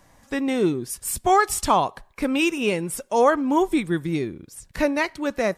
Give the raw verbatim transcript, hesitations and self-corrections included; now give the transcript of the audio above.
The news, sports talk, comedians, or movie reviews. Connect with at